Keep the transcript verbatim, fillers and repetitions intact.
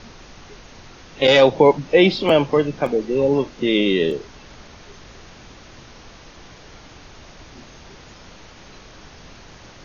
É, o cor... é isso mesmo, cor de cabedelo, que...